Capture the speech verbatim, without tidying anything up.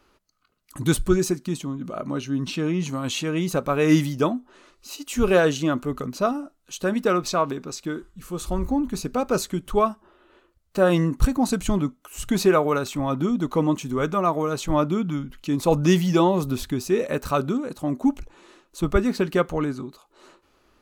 de se poser cette question. Bah, moi, je veux une chérie, je veux un chéri, ça paraît évident. Si tu réagis un peu comme ça, je t'invite à l'observer, parce qu'il faut se rendre compte que c'est pas parce que toi, tu as une préconception de ce que c'est la relation à deux, de comment tu dois être dans la relation à deux, de, qu'il y a une sorte d'évidence de ce que c'est, être à deux, être en couple, ça veut pas dire que c'est le cas pour les autres.